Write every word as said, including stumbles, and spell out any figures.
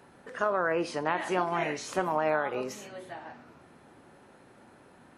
Coloration, that's the only similarities.